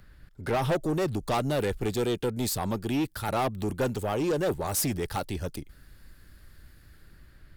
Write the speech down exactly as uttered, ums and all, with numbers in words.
ગ્રાહકોને દુકાનના રેફ્રિજરેટરની સામગ્રી ખરાબ, દુર્ગંધવાળી અને વાસી દેખાતી હતી.